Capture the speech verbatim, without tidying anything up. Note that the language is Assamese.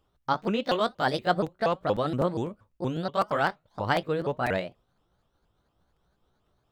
আপুনি তলত তালিকাভুক্ত প্ৰবন্ধবোৰ উন্নত কৰাত সহায় কৰিব পাৰে।